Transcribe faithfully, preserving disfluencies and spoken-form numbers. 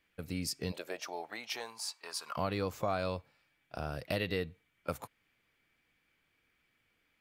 of these individual regions is an audio file, uh, edited, of course,